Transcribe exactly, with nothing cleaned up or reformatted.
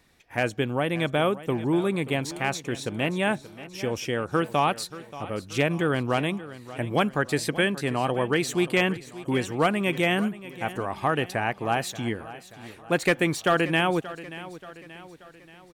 has been writing about the ruling against Caster Semenya. She'll share her thoughts about gender and running. And one participant in Ottawa Race Weekend who is running again after a heart attack last year. Let's get things started now with...